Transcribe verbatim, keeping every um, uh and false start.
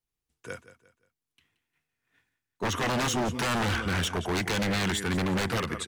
Koska olen asunut täällä lähes koko ikäni, mielestäni minun ei tarvitse